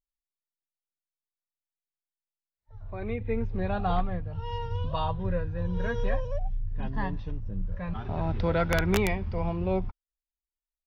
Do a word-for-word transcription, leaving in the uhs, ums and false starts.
Funny things मेरा नाम है इधर, बाबू राजेंद्र क्या कन्वेंशन सेंटर। थोड़ा गर्मी है तो हम लोग